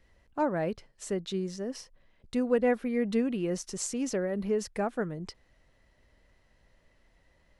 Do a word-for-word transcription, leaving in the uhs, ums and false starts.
"All right," said Jesus. "Do whatever your duty is to Caesar and his government."